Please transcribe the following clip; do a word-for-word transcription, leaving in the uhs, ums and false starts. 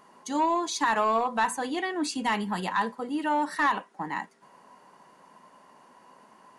جو شراب و سایر نوشیدنی‌های الکلی را خلق کند.